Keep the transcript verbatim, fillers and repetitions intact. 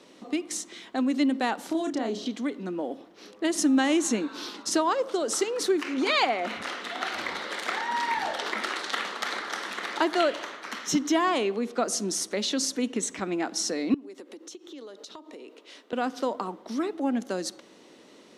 topics, and within about four days, she'd written them all. That's amazing. So I thought, things we've, yeah. I thought, today we've got some special speakers coming up soon with a particular topic, but I thought I'll grab one of those